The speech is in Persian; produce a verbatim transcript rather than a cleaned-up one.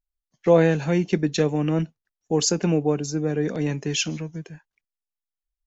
راه‌حل‌هایی که به جوانان فرصت مبارزه برای آیندهشان را بده